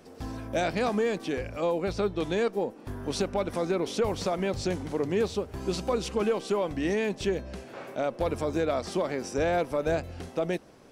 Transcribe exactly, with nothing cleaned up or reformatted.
É, realmente, o Restaurante do Nego, você pode fazer o seu orçamento sem compromisso, você pode escolher o seu ambiente, é, pode fazer a sua reserva, né? Também